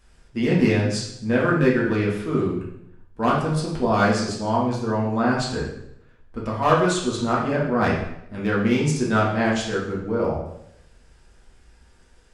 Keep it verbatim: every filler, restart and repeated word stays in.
The Indians, never niggardly of food, brought them supplies as long as their own lasted, but the harvest was not yet ripe, and their means did not match their goodwill.